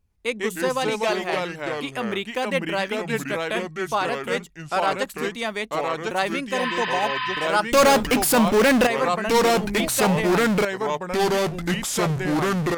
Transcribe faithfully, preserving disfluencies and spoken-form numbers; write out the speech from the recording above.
ਇਹ ਗੁੱਸੇ ਵਾਲੀ ਗੱਲ ਹੈ ਕਿ ਅਮਰੀਕਾ ਦੇ ਡਰਾਈਵਿੰਗ ਇੰਸਟ੍ਰਕਟਰ ਭਾਰਤ ਵਿੱਚ ਅਰਾਜਕ ਸਥਿਤੀਆਂ ਵਿੱਚ ਡਰਾਈਵਿੰਗ ਕਰਨ ਤੋਂ ਬਾਅਦ ਰਾਤੋਂ ਰਾਤ ਇੱਕ ਸੰਪੂਰਨ ਡਰਾਈਵਰ ਬਣਨ ਦੀ ਉਮੀਦ ਕਰਦੇ ਹਨ।